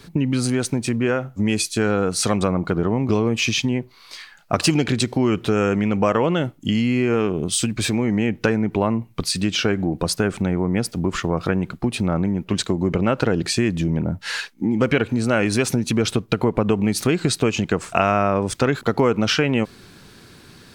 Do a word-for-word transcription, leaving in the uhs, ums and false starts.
небезызвестный тебе, вместе с Рамзаном Кадыровым, главой Чечни. Активно критикуют Минобороны и, судя по всему, имеют тайный план подсидеть Шойгу, поставив на его место бывшего охранника Путина, а ныне тульского губернатора Алексея Дюмина. Во-первых, не знаю, известно ли тебе что-то такое подобное из твоих источников, а во-вторых, какое отношение